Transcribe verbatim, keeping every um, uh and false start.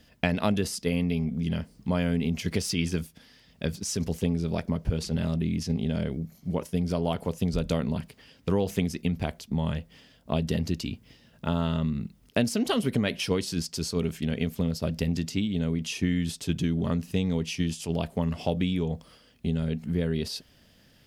and understanding, you know, my own intricacies of, of simple things of like my personalities and, you know, what things I like, what things I don't like. They're all things that impact my identity. Um, and sometimes we can make choices to sort of, you know, influence identity. You know, we choose to do one thing or we choose to like one hobby or, you know, various